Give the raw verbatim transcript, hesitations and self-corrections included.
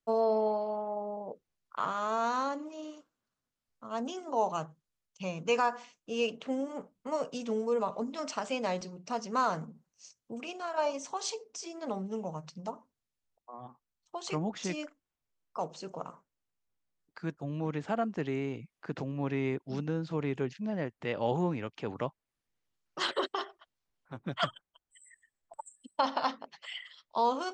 어, 아니, 아닌 것 같아. 내가 이 동, 뭐, 이 동물을 막 엄청 자세히 알지 못하지만, 우리나라에 서식지는 없는 것 같은다? 아, 그럼 혹시 서식지가 없을 거야. 그 동물이 사람들이 그 동물이 우는 소리를 흉내낼 때 어흥 이렇게 울어? 어흥?